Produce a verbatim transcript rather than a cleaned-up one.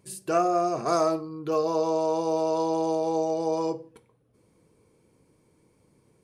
Stand up.